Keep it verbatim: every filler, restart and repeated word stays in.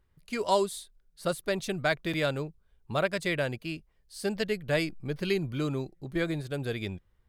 క్యుఔస్ suspension బ్యాక్టీరియాను మరక చేయడానికి synthetic die methylene బ్లూను ఉపయోగించడం జరిగింది.